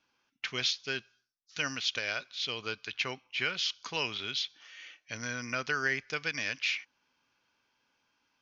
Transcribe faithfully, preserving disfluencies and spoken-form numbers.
twist the thermostat so that the choke just closes, and then another eighth of an inch.